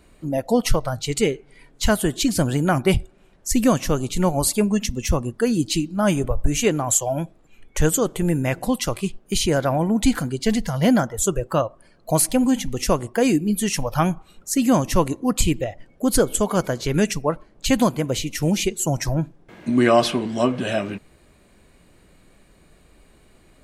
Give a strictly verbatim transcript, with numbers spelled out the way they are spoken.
매골 초단 제제 차수 직성이 난데 시경 초기 진호공 스캠군주부 초기 거이지 나유바 비슈에 나송 저조 팀이 매골 초기 이시아랑 루티 관계 전지 당래나데 소백업 공스캠군주부 초기 거이 민주주보당 시경 초기 우티베 구접 초가다 제매주고 제동 덴바시 중시 송중 We also would love to have it